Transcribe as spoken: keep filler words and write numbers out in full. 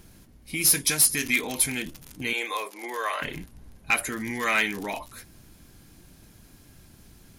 He suggested the alternate name of Moorine, after Moorine Rock.